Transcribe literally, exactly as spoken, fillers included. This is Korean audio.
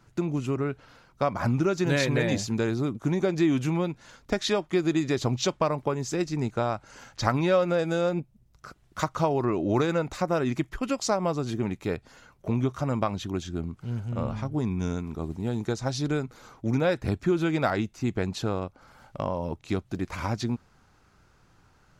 등 구조를가 만들어지는 네, 측면이 네. 있습니다. 그래서 그러니까 이제 요즘은 택시 업계들이 이제 정치적 발언권이 세지니까 작년에는 카카오를 올해는 타다를 이렇게 표적 삼아서 지금 이렇게 공격하는 방식으로 지금 어, 하고 있는 거거든요. 그러니까 사실은 우리나라의 대표적인 아이티 벤처 어, 기업들이 다 지금